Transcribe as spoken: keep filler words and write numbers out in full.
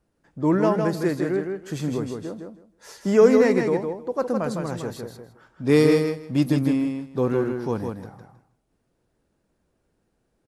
놀라운 메시지를 주신 것이죠. 이 여인에게도 똑같은 말씀을 하셨어요. 내 믿음이 너를 구원했다.